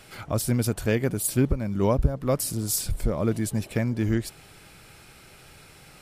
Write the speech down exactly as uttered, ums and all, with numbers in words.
Außerdem ist er Träger des Silbernen Lorbeerblatts. Das ist für alle, die es nicht kennen, die höchste